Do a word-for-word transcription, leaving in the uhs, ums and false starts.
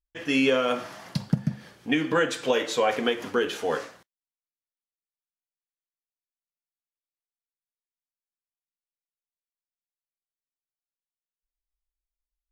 The uh, new bridge plate so I can make the bridge for it.